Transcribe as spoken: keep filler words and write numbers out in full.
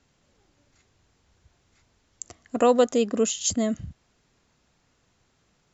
роботы игрушечные